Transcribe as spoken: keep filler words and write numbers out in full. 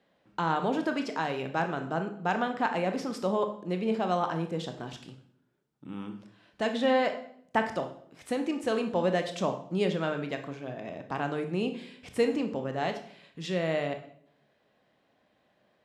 A môže to byť aj barman, ban, barmanka a ja by som z toho nevynechávala ani tie šatnášky. Mm. Takže takto. Chcem tým celým povedať čo? Nie, že máme byť akože paranoidní. Chcem tým povedať, že